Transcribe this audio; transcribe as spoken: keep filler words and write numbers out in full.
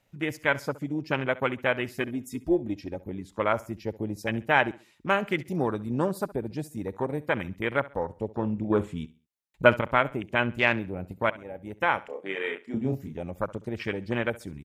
Vi è scarsa fiducia nella qualità dei servizi pubblici, da quelli scolastici a quelli sanitari, ma anche il timore di non saper gestire correttamente il rapporto con due figli. D'altra parte, i tanti anni durante i quali era vietato avere più di un figlio hanno fatto crescere generazioni